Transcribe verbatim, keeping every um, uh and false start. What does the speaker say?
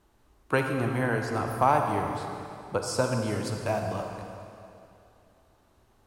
Breaking a mirror is not five years, but seven years of bad luck.